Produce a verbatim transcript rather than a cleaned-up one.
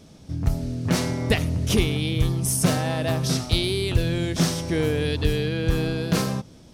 Te kényszeres élősködő,